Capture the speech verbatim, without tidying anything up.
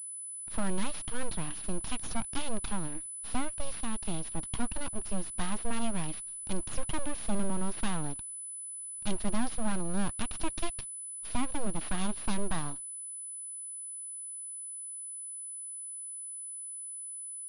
For a nice contrast in texture and color, serve these sautés with coconut-infused basmati rice and cucumber cinnamon salad. And for those who want a little extra kick, serve them with a fried sambal.